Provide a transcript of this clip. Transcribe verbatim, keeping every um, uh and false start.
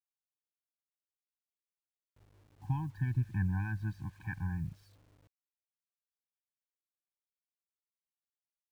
Qualitative Analysis of Cat eins.